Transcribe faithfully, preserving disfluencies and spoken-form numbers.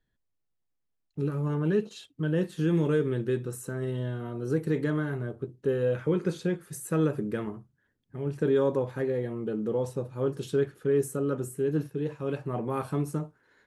لا، هو ما لقيتش ما لقيتش جيم قريب من البيت، بس يعني على ذكر الجامعة أنا كنت حاولت أشترك في السلة في الجامعة. حاولت رياضة وحاجة جنب الدراسة، فحاولت أشترك في فريق السلة، بس لقيت الفريق حوالي إحنا أربعة خمسة.